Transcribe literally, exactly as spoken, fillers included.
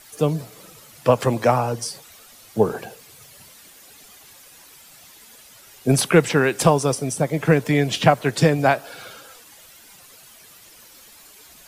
them, but from God's word. In Scripture, it tells us in Second Corinthians chapter ten that